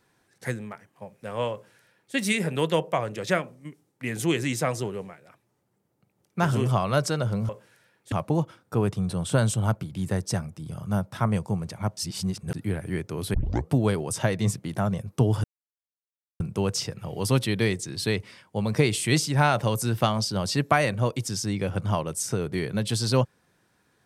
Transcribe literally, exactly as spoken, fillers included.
开始买、哦、然后所以其实很多都抱很久，像脸书也是一上市我就买了，那很好，那真的很好。好，不过各位听众，虽然说它比例在降低哦，那他没有跟我们讲它新型的越来越多，所以部位我猜一定是比当年多很很多钱哦。我说绝对值，所以我们可以学习它的投资方式哦。其实 buy and hold 一直是一个很好的策略，那就是说